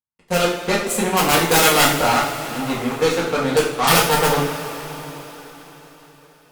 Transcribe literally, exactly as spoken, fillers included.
ಕೆಟ್ಟ ಸಿನಿಮಾ ಮಾಡಿದಾರಲ್ಲ ಅಂತ ನನಗೆ ನಿರ್ದೇಶಕರ ಮೇಲೆ ಬಹಳ ಕೋಪ ಬಂತು.